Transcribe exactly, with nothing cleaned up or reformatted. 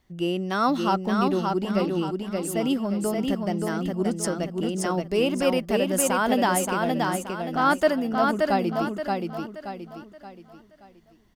ನಾವ್ ಹಾಕೊಂಡಿರೋ ಗುರಿಗಳಿಗೆ ಸರಿಹೊಂದೋಂಥದ್ದನ್ನ ಗುರುತಿಸೋದಕ್ಕೆ ನಾವು ಬೇರೆ ಬೇರೆ ತರದ ಸಾಲದ ಆಯ್ಕೆಗಳನ್ನ ಕಾತರದಿಂದ ಹುಡುಕಾಡಿದ್ವಿ.